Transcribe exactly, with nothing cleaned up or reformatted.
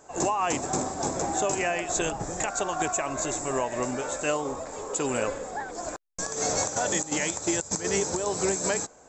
Wide. So yeah, it's a catalogue of chances for Rotherham, but still two nil. And in the eightieth minute, Will Grigg makes